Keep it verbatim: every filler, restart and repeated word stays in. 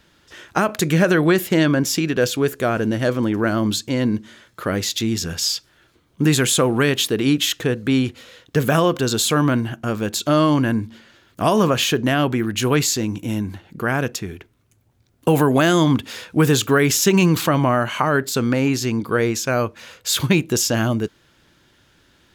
up together with him and seated us with God in the heavenly realms in Christ Jesus. These are so rich that each could be developed as a sermon of its own, and all of us should now be rejoicing in gratitude, overwhelmed with his grace, singing from our hearts, amazing grace. How sweet the sound that